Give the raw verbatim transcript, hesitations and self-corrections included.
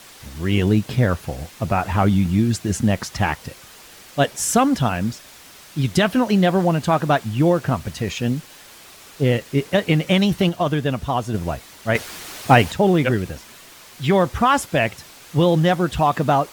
really careful about how you use this next tactic. But sometimes you definitely never want to talk about your competition in, in anything other than a positive light, right? I totally agree yep. with this. Your prospect will never talk about